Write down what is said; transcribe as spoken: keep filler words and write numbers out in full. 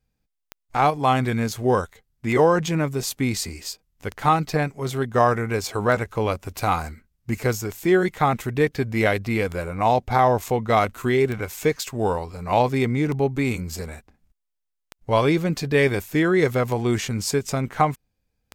Outlined in his work, The Origin of the Species, the content was regarded as heretical at the time, because the theory contradicted the idea that an all-powerful God created a fixed world and all the immutable beings in it. While even today the theory of evolution sits uncomfortably